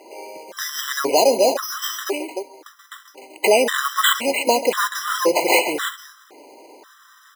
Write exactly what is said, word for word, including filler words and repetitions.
Waarom wel? Klein smaken.